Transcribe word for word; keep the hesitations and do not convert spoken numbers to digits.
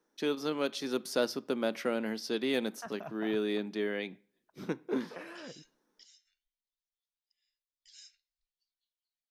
She lives in what she's obsessed with the metro in her city, and it's like really endearing.